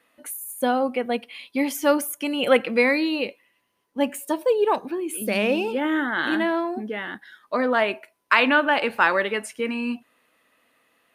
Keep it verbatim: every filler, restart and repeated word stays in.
So good, like, "You're so skinny," like, very like, stuff that you don't really say, Yeah. you know? Yeah. Or, like, I know that if I were to get skinny